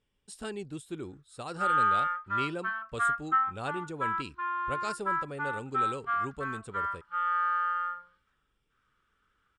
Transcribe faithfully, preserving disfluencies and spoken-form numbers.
రాజస్థానీ దుస్తులు సాధారణంగా నీలం, పసుపు, నారింజ వంటి ప్రకాశవంతమైన రంగులలో రూపొందించబడతాయి.